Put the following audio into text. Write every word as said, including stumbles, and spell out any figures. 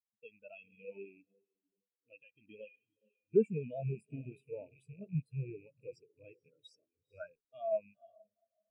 thing that I know, like I can be like, this will almost do this wrong, so let me tell you what does it right there, son. Right. Um,